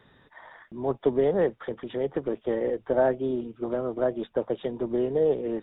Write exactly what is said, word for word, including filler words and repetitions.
Molto bene, semplicemente perché Draghi, il governo Draghi sta facendo bene e